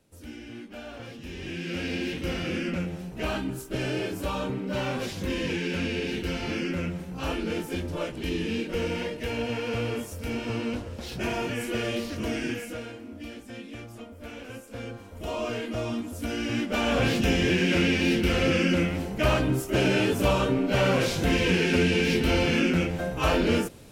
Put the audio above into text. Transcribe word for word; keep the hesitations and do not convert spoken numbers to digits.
Über jeden ganz besonders schweden, alle sind heute liebe Gäste. Herzlich grüßen wir sie hier zum Feste, freuen uns über jeden ganz besonders schweden.